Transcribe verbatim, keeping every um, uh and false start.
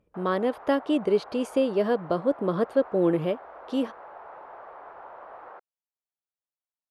मानवता की दृष्टि से यह बहुत महत्वपूर्ण है कि